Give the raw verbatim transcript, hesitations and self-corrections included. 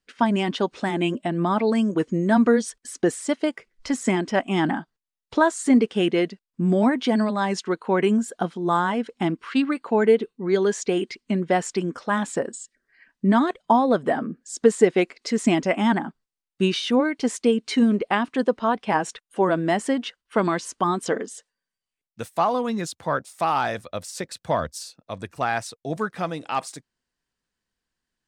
financial planning and modeling with numbers specific to Santa Ana, plus syndicated more generalized recordings of live and pre-recorded real estate investing classes, not all of them specific to Santa Ana. Be sure to stay tuned after the podcast for a message from our sponsors. The following is part five of six parts of the class Overcoming Obstacles.